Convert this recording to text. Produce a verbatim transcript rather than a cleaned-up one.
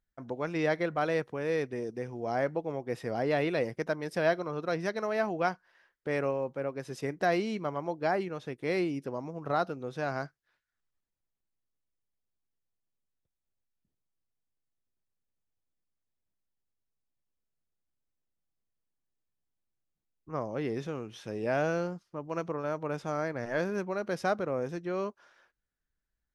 Tampoco es la idea que el Vale después de, de, de jugar Evo como que se vaya ahí, la idea es que también se vaya con nosotros, así sea que no vaya a jugar, pero, pero que se sienta ahí, mamamos gallo y no sé qué, y tomamos un rato, entonces, ajá. No, oye, eso, o sea, ya no pone problema por esa vaina, a veces se pone pesado, pero a veces yo